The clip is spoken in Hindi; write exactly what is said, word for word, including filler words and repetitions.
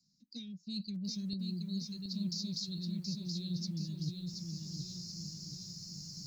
काफ़ी काफ़ी सारे गूगल्स के चीट शीट्स वगैरह ट्यूटोरियल्स वगैरह